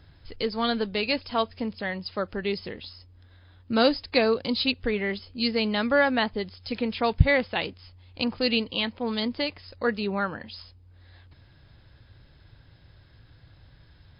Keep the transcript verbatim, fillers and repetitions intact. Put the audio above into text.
is one of the biggest health concerns for producers. Most goat and sheep breeders use a number of methods to control parasites, including anthelmintics or dewormers.